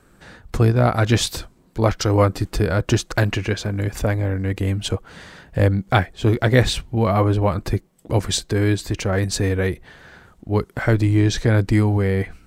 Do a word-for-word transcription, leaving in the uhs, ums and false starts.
play that. I just literally wanted to I just introduce a new thing or a new game. So um aye, so I guess what I was wanting to obviously do is to try and say, right, what how do you kind of deal with